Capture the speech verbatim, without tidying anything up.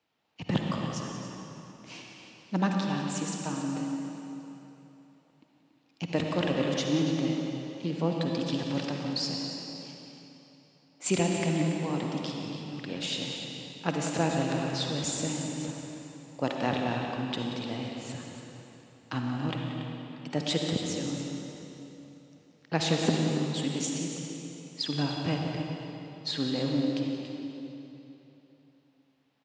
E per cosa? La macchia si espande e percorre velocemente il volto di chi la porta con sé. Si radica nel cuore di chi non riesce ad estrarre la sua essenza, guardarla con gentilezza, amore ed accettazione. Lascia il segno sui vestiti, sulla pelle, sulle unghie.